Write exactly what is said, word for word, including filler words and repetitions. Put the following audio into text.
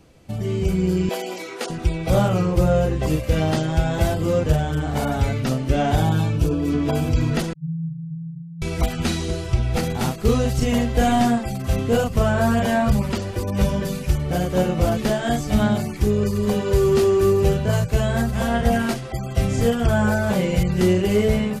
Walau berjuta godaan mengganggu, aku cinta kepadamu, tak terbatas waktu, takkan ada selain dirimu.